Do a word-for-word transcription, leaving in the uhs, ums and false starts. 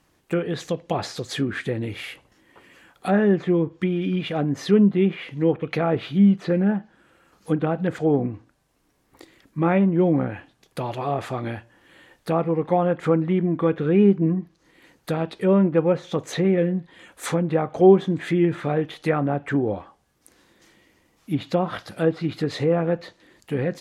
da ist der Pastor zuständig. Also bin ich an Sonntag nach der Kirche hingegangen und da hat eine Frage. Mein Junge, da da anfangen, da du gar nicht von lieben Gott reden, da hat irgendwas erzählen von der großen Vielfalt der Natur. Ich dachte, als ich das hörte, du hättest